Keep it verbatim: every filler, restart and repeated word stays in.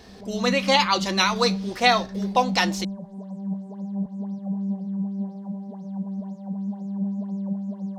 กูไม่ได้แค่เอาชนะเว้ยกูแค่กูป้องกันสิ